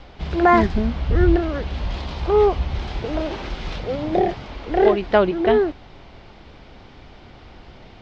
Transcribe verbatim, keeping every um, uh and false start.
Uh-huh. Ahorita, ahorita.